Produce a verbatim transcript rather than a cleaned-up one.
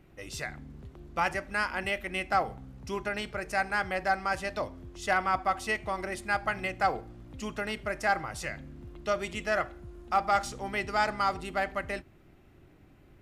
રહેશે. ભાજપના અનેક નેતાઓ ચૂંટણી પ્રચારના મેદાનમાં છે તો સામા પક્ષે કોંગ્રેસના પણ નેતાઓ ચૂંટણી પ્રચારમાં છે. તો બીજી તરફ અપક્ષ ઉમેદવાર માવજીભાઈ પટેલ